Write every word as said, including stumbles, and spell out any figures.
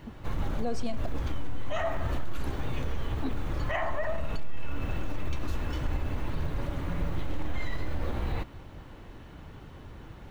Lo siento.